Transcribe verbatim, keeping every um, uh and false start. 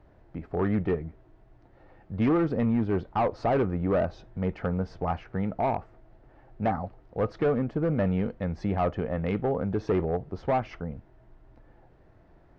before you dig. Dealers and users outside of the U S may turn the splash screen off. Now, let's go into the menu and see how to enable and disable the splash screen.